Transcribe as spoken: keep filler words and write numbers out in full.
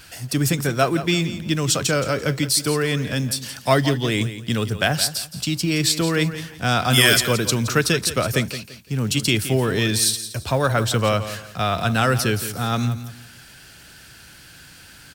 Do we think that that would be, you know, such a, a good story and, and arguably, you know, the best G T A story? Uh, I know yeah. it's got its own critics, but I think, you know, G T A four is a powerhouse of a, a, a narrative. Um,